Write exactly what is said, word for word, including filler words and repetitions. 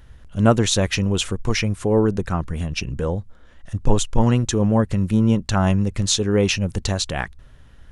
Another section was for pushing forward the comprehension bill and postponing to a more convenient time the consideration of the Test Act.